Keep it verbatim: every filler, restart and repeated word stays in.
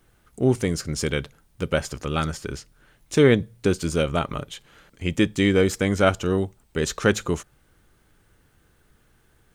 All things considered, the best of the Lannisters. Tyrion does deserve that much. He did do those things after all, but it's critical